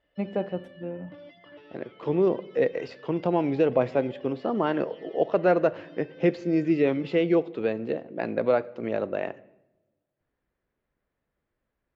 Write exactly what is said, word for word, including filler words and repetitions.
Kesinlikle katılıyorum. Yani konu e, konu tamam güzel başlangıç konusu ama hani o kadar da e, hepsini izleyeceğim bir şey yoktu bence. Ben de bıraktım yarıda yani.